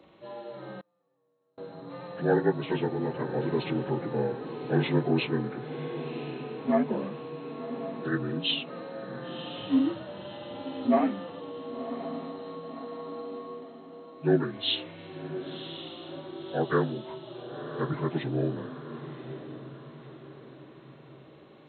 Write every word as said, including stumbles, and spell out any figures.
তোমালোকৰ পিছৰ যাবলৈ ঠাই মাজত আছোঁ কথা কিবা আলোচনা কৰিছিলে নেকি? নাই কৰা। Any means? নাই। No means. আৰু তেওঁ মোক তাৰ বিষয়টো জনোৱাও নাই।